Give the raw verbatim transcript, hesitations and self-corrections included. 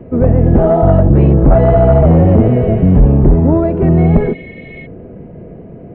Lord, we pray.